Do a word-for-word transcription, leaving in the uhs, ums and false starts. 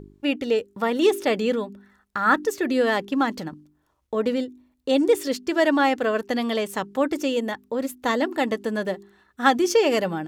വീട്ടിലെ വലിയ study room art സ്റ്റുഡിയോയാക്കി മാറ്റണം. ഒടുവിൽ, എൻറെ സൃഷ്ടിപരമായ പ്രവർത്തനങ്ങളെ സപ്പോർട്ട് ചെയ്യുന്ന ഒരു സ്ഥലം കണ്ടെത്തുന്നത് അതിശയകരമാണ്.